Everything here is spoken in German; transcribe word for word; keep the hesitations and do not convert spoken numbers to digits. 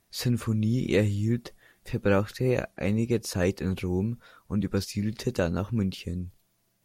Sinfonie erhielt, verbrachte er einige Zeit in Rom und übersiedelte dann nach München.